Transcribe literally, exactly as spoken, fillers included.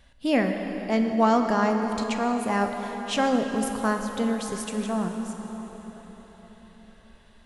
Here, and while Guy lifted Charles out, Charlotte was clasped in her sister's arms.